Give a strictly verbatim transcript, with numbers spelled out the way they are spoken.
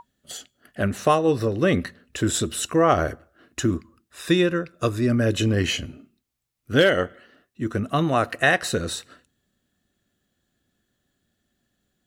and follow the link to subscribe to Theater of the Imagination. There, you can unlock access